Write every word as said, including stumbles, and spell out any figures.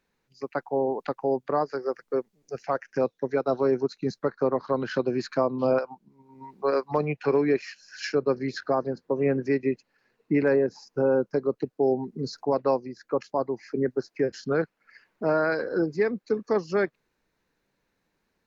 Za taką, taką obrazek, za takie fakty odpowiada wojewódzki inspektor ochrony środowiska. On monitoruje środowisko, a więc powinien wiedzieć, ile jest tego typu składowisk odpadów niebezpiecznych. Wiem tylko, że